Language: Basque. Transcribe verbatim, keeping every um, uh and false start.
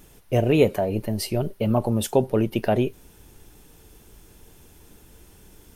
Errieta egiten zion emakumezko politikari.